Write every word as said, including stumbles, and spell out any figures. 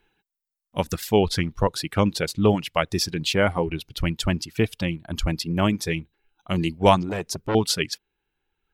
Of the fourteen proxy contests launched by dissident shareholders between twenty fifteen and twenty nineteen, only one led to board seats.